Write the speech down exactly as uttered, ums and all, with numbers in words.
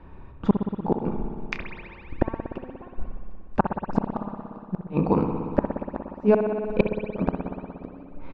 niin kuin